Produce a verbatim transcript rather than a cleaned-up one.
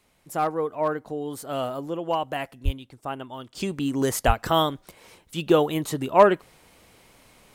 So I wrote articles uh, a little while back. Again, you can find them on Q B list dot com. If you go into the article,